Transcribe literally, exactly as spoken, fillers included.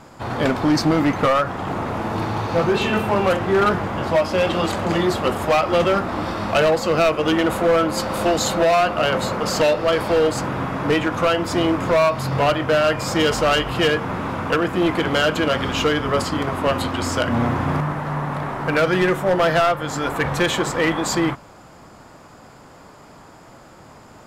and a police movie car. Now this uniform right here is Los Angeles Police with flat leather. I also have other uniforms, full SWAT. I have assault rifles, major crime scene props, body bags, C S I kit, everything you could imagine. I can show you the rest of the uniforms in just a sec. Another uniform I have is a fictitious agency